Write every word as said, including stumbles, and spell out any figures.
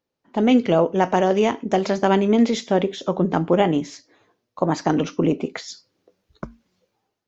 També inclou la paròdia dels esdeveniments històrics o contemporanis, com escàndols polítics.